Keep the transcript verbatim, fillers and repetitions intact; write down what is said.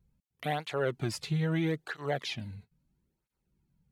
Anteroposterior correction.